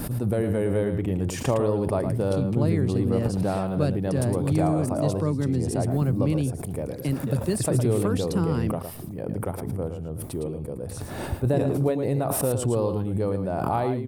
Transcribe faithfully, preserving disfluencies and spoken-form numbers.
the very, very, very beginning, the tutorial with like the key players in this, and down and but being able to work uh, you, it out. Like, this oh, program this is, is, is one of many, this, I can get it. And, yeah. But this it's was like the first time. Graph, yeah, the graphic version of Duolingo. This, but then yeah. when in that first world when you go in there, I